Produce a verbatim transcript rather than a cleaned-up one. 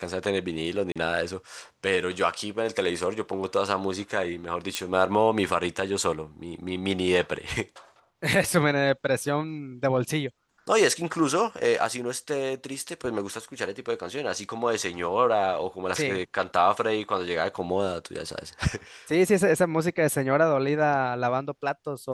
alcanza a tener vinilos ni nada de eso. Pero yo aquí en el televisor yo pongo toda esa música y mejor dicho me armo mi farrita yo solo, mi, mi mini depre. Eso me da depresión de bolsillo. No, y es que incluso, eh, así no esté triste, pues me gusta escuchar ese tipo de canciones, así como de señora o como las Sí, que cantaba Freddy cuando llegaba de cómoda, tú ya sabes. sí, sí, esa, esa música de señora dolida lavando platos